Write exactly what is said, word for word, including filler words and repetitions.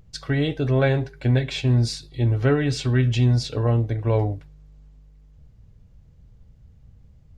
It has created land connections in various regions around the globe.